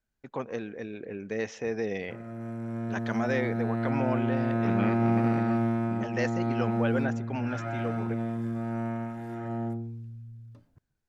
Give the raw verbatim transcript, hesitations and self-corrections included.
El, con- el, el, el D S de la cama de, de guacamole, Ujú, el, ujú, ujú, el D S y lo envuelven así como un estilo burrito.